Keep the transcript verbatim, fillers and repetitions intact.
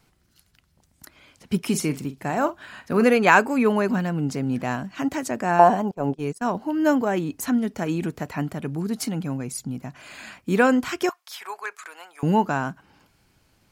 빅퀴즈 드릴까요? 오늘은 야구 용어에 관한 문제입니다. 한 타자가 한 경기에서 홈런과 삼 루타, 이 루타, 단타를 모두 치는 경우가 있습니다. 이런 타격 기록을 부르는 용어가